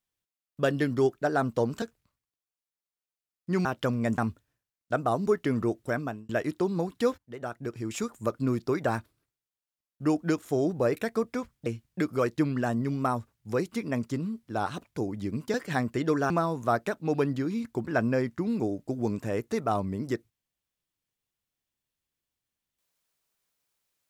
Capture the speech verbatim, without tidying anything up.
Bệnh đường ruột đã làm tổn thất. Nhưng mà trong ngành năm, đảm bảo môi trường ruột khỏe mạnh là yếu tố mấu chốt để đạt được hiệu suất vật nuôi tối đa. Ruột được phủ bởi các cấu trúc này được gọi chung là nhung mao, với chức năng chính là hấp thụ dưỡng chất hàng tỷ đô la. Mao và các mô bên dưới cũng là nơi trú ngụ của quần thể tế bào miễn dịch.